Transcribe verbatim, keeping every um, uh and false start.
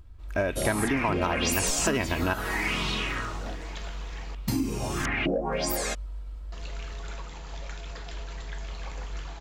เอ่อแกมเบลลิ่งออนไลน์เลยนะถ้าอย่างนั้นนะ